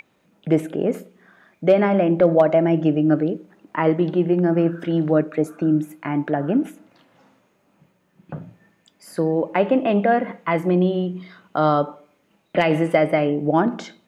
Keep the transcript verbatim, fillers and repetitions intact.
this case. Then I'll enter what am I giving away. I'll be giving away free WordPress themes and plugins. So I can enter as many uh, prizes as I want.